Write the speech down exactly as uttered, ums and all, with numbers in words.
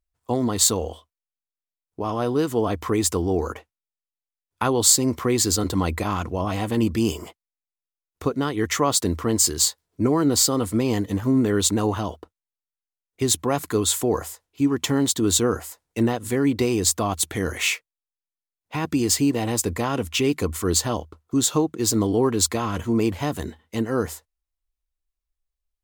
O my soul. While I live will I praise the Lord. I will sing praises unto my God while I have any being. Put not your trust in princes, nor in the Son of Man in whom there is no help. His breath goes forth, he returns to his earth, in that very day his thoughts perish. Happy is he that has the God of Jacob for his help, whose hope is in the Lord his God who made heaven and earth.